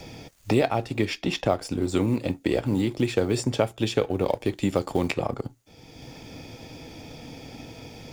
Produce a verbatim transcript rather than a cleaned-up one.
Derartige Stichtagslösungen entbehren jeglicher wissenschaftlicher oder objektiver Grundlage.